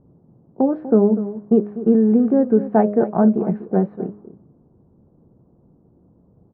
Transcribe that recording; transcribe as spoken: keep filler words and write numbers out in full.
Also, it's illegal to cycle on the expressway.